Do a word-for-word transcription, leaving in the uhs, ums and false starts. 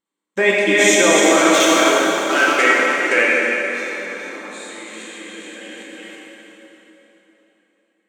Thank you so much.